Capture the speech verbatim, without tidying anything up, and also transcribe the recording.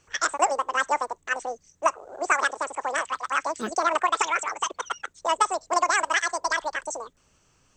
Absolutely, but, but I still think that obviously, look, we saw what happened to San Francisco forty-niners, correct? Like, well, okay, yeah. You can't have them the quarterback showing your roster all of a sudden. You know, especially when they go down, but, but I, I think they got to create competition there.